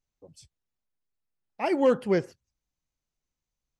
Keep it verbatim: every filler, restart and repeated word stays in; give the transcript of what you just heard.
I worked with